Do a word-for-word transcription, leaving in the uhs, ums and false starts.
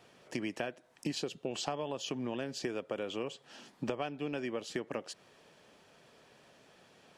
activitat i s'expulsava la somnolència de peresós davant d'una diversió pròxima.